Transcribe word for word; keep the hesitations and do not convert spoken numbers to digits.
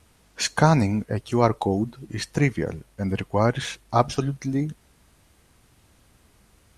Scanning a Q R code is trivial and requires absolutely